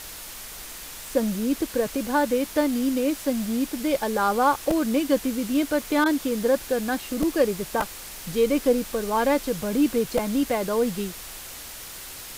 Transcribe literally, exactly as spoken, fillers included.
संगीत प्रतिभा दे धनी ने संगीत दे अलावा होरनें गतिविधियें पर ध्यान केंदरत करना शुरू करी दित्ता जेह्दे करी परोआरै च बड़ी बेचैनी पैदा होई गेई।